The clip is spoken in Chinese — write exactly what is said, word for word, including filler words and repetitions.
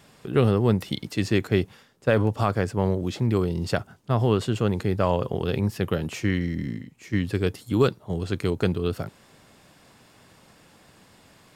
任何的问题其实也可以在 Apple Podcast 帮我五星留言一下，那或者是说你可以到我的 Instagram 去去这个提问，或者是给我更多的反馈。